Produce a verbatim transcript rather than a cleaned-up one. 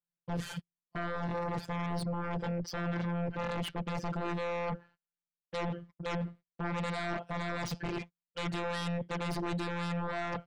If there's more than ten on the page, but basically they're, they're, they're forming it out in a recipe. They're doing, they're basically doing what